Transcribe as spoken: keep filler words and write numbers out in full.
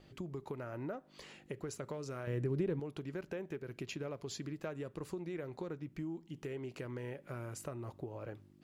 YouTube con Anna, e questa cosa è, devo dire, molto divertente perché ci dà la possibilità di approfondire ancora di più i temi che a me uh, stanno a cuore.